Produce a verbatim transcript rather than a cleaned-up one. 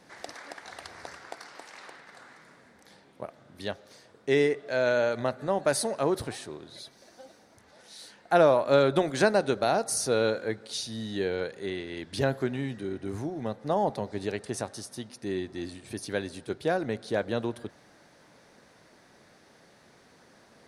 Voilà, bien. Et euh, maintenant, passons à autre chose. Alors, euh, donc, Jana Debatz, euh, qui euh, est bien connue de, de vous maintenant en tant que directrice artistique des, des festivals des Utopiales, mais qui a bien d'autres